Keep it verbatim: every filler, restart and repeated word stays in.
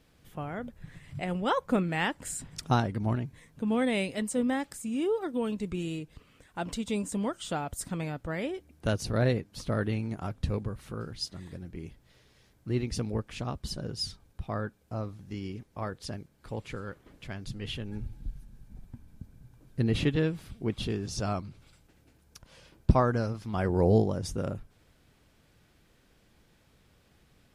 Farb. And welcome, Max. Hi, good morning. Good morning. And so, Max, you are going to be um, teaching some workshops coming up, right? That's right. Starting October first, I'm going to be leading some workshops as part of the Arts and Culture Transmission Initiative, which is um, part of my role as the